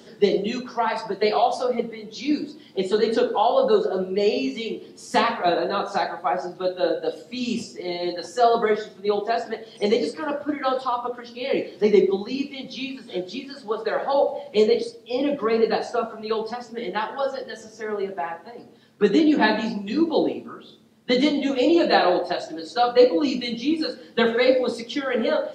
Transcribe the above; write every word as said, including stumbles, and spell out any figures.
that knew Christ, but they also had been Jews. And so they took all of those amazing, sac- uh, not sacrifices, but the, the feasts and the celebrations from the Old Testament, and they just kind of put it on top of Christianity. They, they believed in Jesus, and Jesus was their hope, and they just integrated that stuff from the Old Testament, and that wasn't necessarily a bad thing. But then you have these new believers that didn't do any of that Old Testament stuff. They believed in Jesus. Their faith was secure in Him.